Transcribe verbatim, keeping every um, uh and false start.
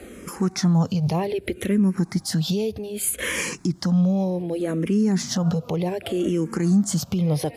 Хочемо і далі підтримувати цю єдність, і тому моя мрія, щоб поляки і українці спільно